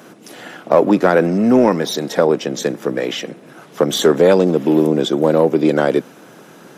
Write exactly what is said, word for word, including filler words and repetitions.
Uh, we got enormous intelligence information from surveilling the balloon as it went over the United